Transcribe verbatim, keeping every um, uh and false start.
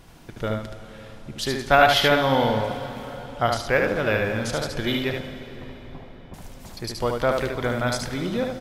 E pra você estar achando as pedras, galera, nessas trilhas. Vocês podem estar procurando nas trilhas